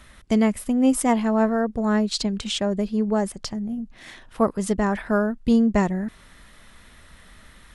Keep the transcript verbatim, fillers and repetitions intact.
The next thing they said, however, obliged him to show that he was attending, for it was about her being better.